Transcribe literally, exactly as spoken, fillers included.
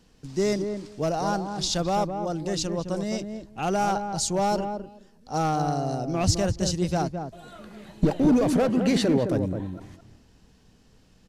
الدين والآن الشباب والجيش الوطني على أسوار معسكر التشريفات. يقول أفراد الجيش الوطني